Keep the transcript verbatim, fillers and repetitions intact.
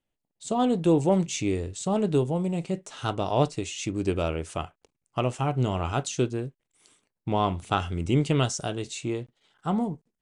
سوال دوم چیه؟ سوال دوم اینه که تبعاتش چی بوده برای فرد. حالا فرد ناراحت شده، ما هم فهمیدیم که مسئله چیه، اما